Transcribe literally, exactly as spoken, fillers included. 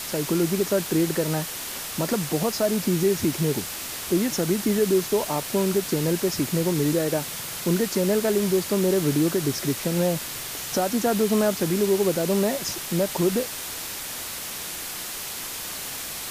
Psychology के साथ trade करना है, मतलब बहुत सारी चीज़ें सीखने को। तो ये सभी चीज़ें दोस्तों आपको उनके चैनल पे सीखने को मिल जाएगा। उनके चैनल का लिंक दोस्तों मेरे वीडियो के डिस्क्रिप्शन में है। साथ ही साथ दोस्तों मैं आप सभी लोगों को बता दूं, मैं मैं खुद